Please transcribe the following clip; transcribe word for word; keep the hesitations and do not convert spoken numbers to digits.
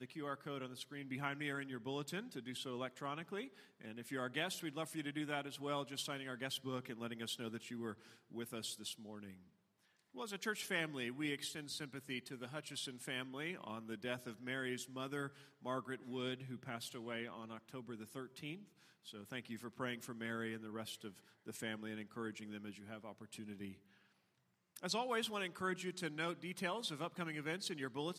The Q R code on the screen behind me or in your bulletin to do so electronically. And if you're our guest, we'd love for you to do that as well, just signing our guest book and letting us know that you were with us this morning. Well, as a church family, we extend sympathy to the Hutchison family on the death of Mary's mother, Margaret Wood, who passed away on October the thirteenth. So thank you for praying for Mary and the rest of the family and encouraging them as you have opportunity. As always, I want to encourage you to note details of upcoming events in your bulletin.